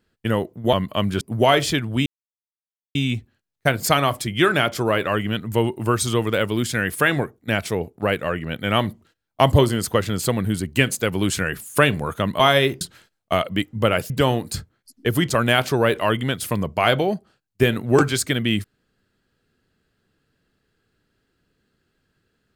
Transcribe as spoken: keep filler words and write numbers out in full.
you know, I'm, I'm just, why should we kind of sign off to your natural right argument versus over the evolutionary framework natural right argument? And I'm I'm posing this question as someone who's against evolutionary framework. I'm, I, uh, be, but I don't. If we take our natural right arguments from the Bible, then we're just going to be